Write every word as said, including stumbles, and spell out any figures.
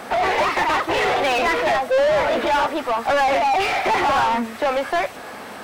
Names. Thank you all people. Alright. Um, do you want me to start?